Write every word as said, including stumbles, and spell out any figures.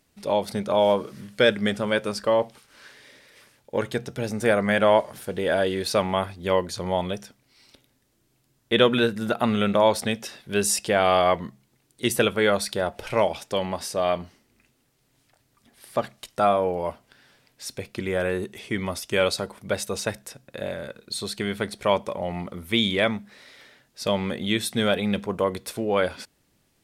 ett avsnitt av badmintonvetenskap. Orkar inte presentera mig idag, för det är ju samma jag som vanligt. Idag blir det ett lite annorlunda avsnitt. Vi ska, istället för att jag ska prata om massa fakta och spekulera i hur man ska göra saker på bästa sätt, eh, så ska vi faktiskt prata om V M som just nu är inne på dag två.